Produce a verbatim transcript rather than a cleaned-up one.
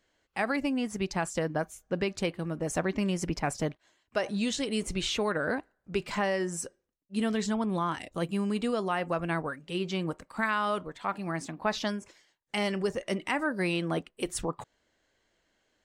Everything needs to be tested. That's the big take home of this. Everything needs to be tested, but usually it needs to be shorter because, you know, there's no one live. Like when we do a live webinar, we're engaging with the crowd, we're talking, we're answering questions. And with an evergreen, like it's recorded.